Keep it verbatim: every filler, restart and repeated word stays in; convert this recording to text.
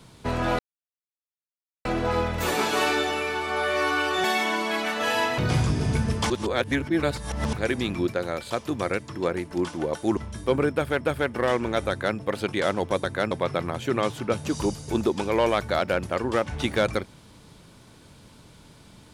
Untuk hadir piras hari Minggu tanggal satu Maret dua ribu dua puluh. Pemerintah federal mengatakan persediaan obatan-obatan nasional sudah cukup untuk mengelola keadaan darurat jika terjadi